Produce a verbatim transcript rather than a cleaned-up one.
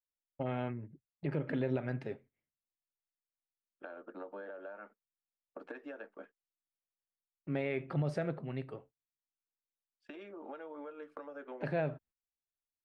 Am, yo creo que leer la mente. Claro, pero no poder hablar por tres días después. Me, como sea, me comunico. Sí, bueno, igual hay formas de comunicar. Ajá,